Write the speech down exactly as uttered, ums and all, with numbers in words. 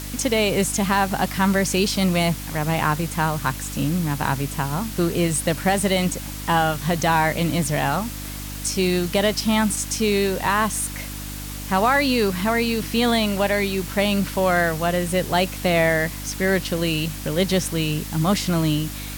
Today is to have a conversation with Rabbi Avital Hochstein, Rabbi Avital, who is the president of Hadar in Israel, to get a chance to ask, how are you? How are you feeling? What are you praying for? What is it like there spiritually, religiously, emotionally?